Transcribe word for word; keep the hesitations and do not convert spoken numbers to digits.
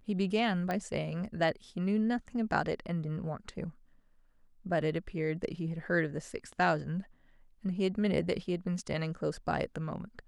He began by saying that he knew nothing about it and didn't want to. But it appeared that he had heard of the six thousand, and he admitted that he had been standing close by at the moment.